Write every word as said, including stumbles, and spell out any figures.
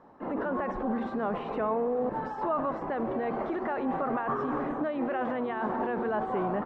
Kontakt z publicznością, słowo wstępne, kilka informacji, no i wrażenia rewelacyjne.